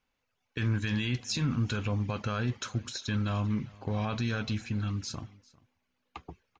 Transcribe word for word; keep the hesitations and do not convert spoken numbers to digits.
In Venetien und der Lombardei trug sie den Namen "Guardia di Finanza".